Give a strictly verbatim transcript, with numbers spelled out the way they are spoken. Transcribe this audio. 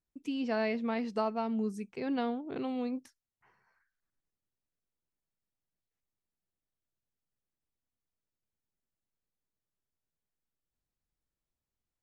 Ti já és mais dada à música. Eu não, eu não muito.